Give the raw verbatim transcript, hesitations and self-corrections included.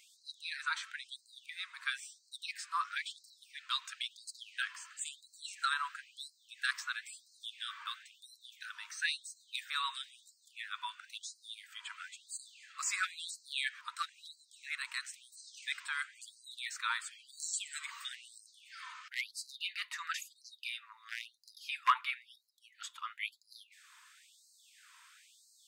Yeah, it's actually pretty good game because the deck's not actually built to beat those two decks. The Nino can beat the decks that it's you know, built to beat, if that makes sense. You feel like you have all potential in your future matches. We'll see how it goes here. On top of the lane against Victor, these guys are really fun. Right, so he didn't get too much fun in game one. He won game one, he lost to Unbreak.